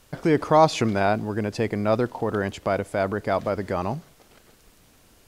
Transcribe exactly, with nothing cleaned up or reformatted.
Directly across from that, we're going to take another quarter inch bite of fabric out by the gunnel.